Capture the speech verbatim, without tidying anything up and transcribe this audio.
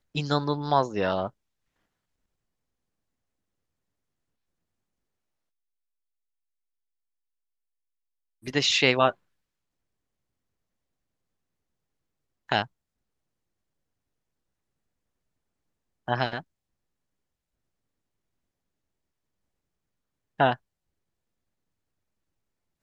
İnanılmaz ya. Bir de şey var. Ha. Ha. Ha.